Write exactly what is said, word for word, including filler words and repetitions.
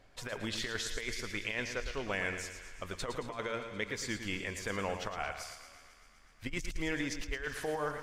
so that we share space of the ancestral lands of the Tocobaga, Miccosukee, and Seminole tribes. These communities cared for